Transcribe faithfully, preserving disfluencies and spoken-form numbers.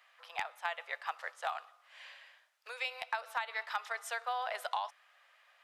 working outside of your comfort zone. Moving outside of your comfort circle is also